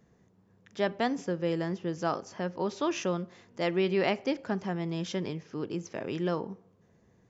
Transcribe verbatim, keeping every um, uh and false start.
Japan surveillance results have also shown that radioactive contamination in food is very low